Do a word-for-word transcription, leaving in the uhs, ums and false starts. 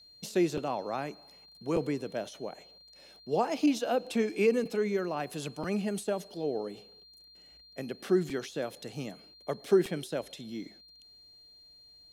He sees it all, right? Will be the best way. What he's up to in and through your life is to bring himself glory and to prove yourself to him, or prove himself to you.